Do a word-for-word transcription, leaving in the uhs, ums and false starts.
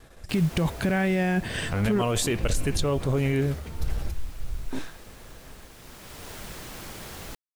do kraje. Ale nemaluješ si i prsty třeba u toho někdy?